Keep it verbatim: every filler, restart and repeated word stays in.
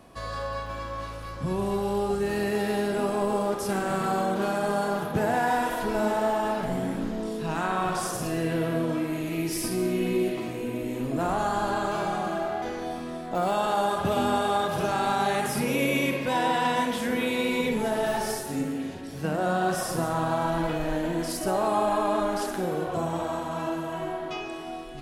Oh, little town of Bethlehem, how still we see thee lie above thy deep and dreamless deep. The silent stars go by.